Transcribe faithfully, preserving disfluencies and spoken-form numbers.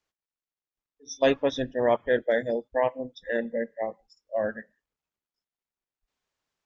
His life was interrupted by health problems and by travels to the Arctic.